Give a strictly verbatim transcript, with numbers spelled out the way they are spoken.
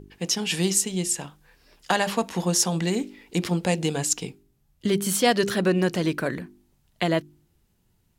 Et tiens, je vais essayer ça. À la fois pour ressembler et pour ne pas être démasquée. Laetitia a de très bonnes notes à l'école. Elle a